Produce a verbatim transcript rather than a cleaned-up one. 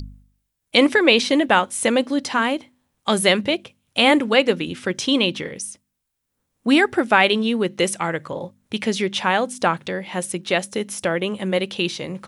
Information about semaglutide, Ozempic, and Wegovy for teenagers. We are providing you with this article because your child's doctor has suggested starting a medication